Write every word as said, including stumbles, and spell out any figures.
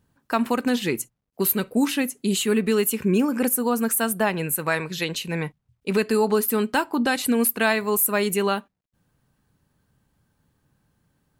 Комфортно жить, вкусно кушать и еще любил этих милых грациозных созданий, называемых женщинами. И в этой области он так удачно устраивал свои дела.